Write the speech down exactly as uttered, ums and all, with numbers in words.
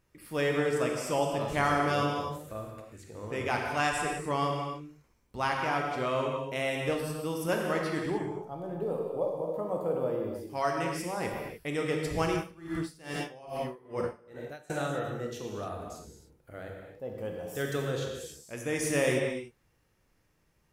flavors like salted oh, caramel. Fuck is going on? They got classic crumb, Blackout Joe, and they'll they'll send it right to your door. I'm gonna do it. What what promo code do I use? Hardnick's Life, and you'll get twenty-three percent off your order. And that's in honor of Mitchell Robinson. All right. Thank goodness. They're delicious. As they say.